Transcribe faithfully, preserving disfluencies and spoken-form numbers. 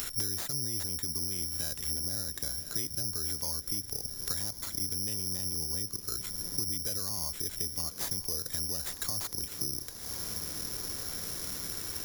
There is some reason to believe that in America, great numbers of our people, perhaps even many manual laborers, would be better off if they bought simpler and less costly food.